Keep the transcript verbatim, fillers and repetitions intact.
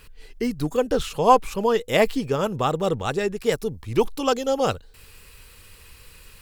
এই দোকানটা সবসময় একই গান বারবার বাজায় দেখে এত বিরক্ত লাগে না আমার!